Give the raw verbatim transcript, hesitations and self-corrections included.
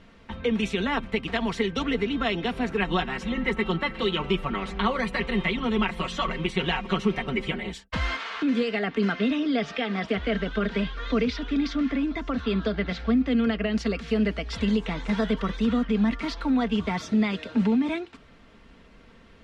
En Vision Lab te quitamos el doble del I V A en gafas graduadas, lentes de contacto y audífonos. Ahora hasta el treinta y uno de marzo, solo en Vision Lab. Consulta condiciones. Llega la primavera y las ganas de hacer deporte. Por eso tienes un treinta por ciento de descuento en una gran selección de textil y calzado deportivo de marcas como Adidas, Nike, Boomerang